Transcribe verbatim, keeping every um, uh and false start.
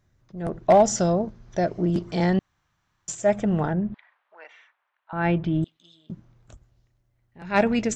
Note also that we end the second one with I D E. Now, how do we decide